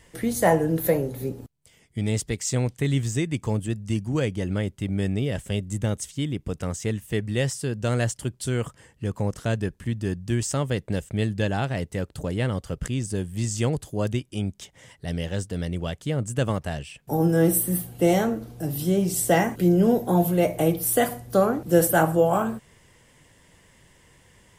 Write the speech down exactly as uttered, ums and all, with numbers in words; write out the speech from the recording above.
Puis, ça a une fin de vie. Une inspection télévisée des conduites d'égout a également été menée afin d'identifier les potentielles faiblesses dans la structure. Le contrat de plus de deux cent vingt-neuf mille dollars a été octroyé à l'entreprise Vision trois D Incorporée. La mairesse de Maniwaki en dit davantage. On a un système vieillissant, puis nous, on voulait être certains de savoir